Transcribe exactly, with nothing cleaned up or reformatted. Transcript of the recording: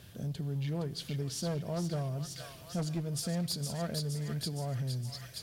and to rejoice, for they said, our God has given Samson our enemy into our hands,